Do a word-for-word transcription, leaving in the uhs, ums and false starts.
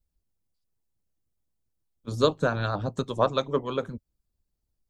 بالظبط، يعني حتى الدفعات الاكبر بيقول لك